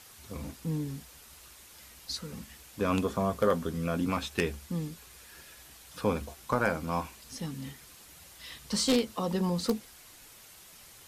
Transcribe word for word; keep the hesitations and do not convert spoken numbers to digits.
うん、うん、そうよね。でアンドサマークラブになりまして、うん、そうね、こっからやな。そうやね。私あでもそ